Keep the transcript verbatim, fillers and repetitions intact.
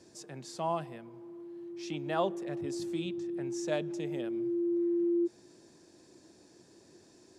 and saw him, she knelt at his feet and said to him,